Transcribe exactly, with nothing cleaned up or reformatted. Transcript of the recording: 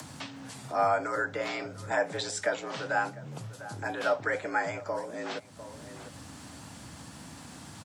Uh, Notre Dame had visits scheduled for them. Ended up breaking my ankle in